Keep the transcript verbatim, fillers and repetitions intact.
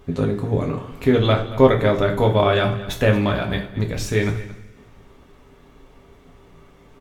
Nyt on niinku huonoa. Kyllä, korkealta ja kovaa ja stemmaja, niin mikäs siinä?